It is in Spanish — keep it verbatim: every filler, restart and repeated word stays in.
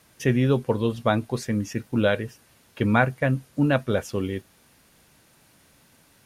Precedido por dos bancos semicirculares que marcan una plazoleta.